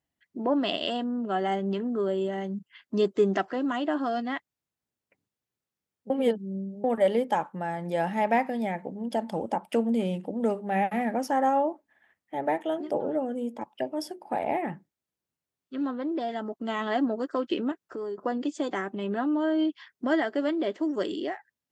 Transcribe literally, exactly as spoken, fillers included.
Bố mẹ em, gọi là, những người, ờ, nhiệt tình tập cái máy đó hơn á. Giống như Ừm. mua để lý tập mà giờ hai bác ở nhà cũng tranh thủ tập trung thì cũng được mà, có sao đâu. Hai bác lớn Nhưng tuổi mà rồi thì tập cho có sức khỏe à. nhưng mà vấn đề là một ngàn lẻ một cái câu chuyện mắc cười quanh cái xe đạp này nó mới mới là cái vấn đề thú vị á.